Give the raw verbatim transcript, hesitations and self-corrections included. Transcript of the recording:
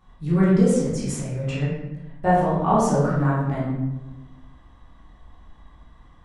You are at a distance, you say, Richard. Bethel also could not have been